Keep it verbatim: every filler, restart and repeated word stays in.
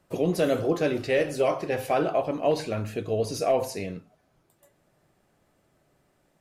Aufgrund seiner Brutalität sorgte der Fall auch im Ausland für großes Aufsehen.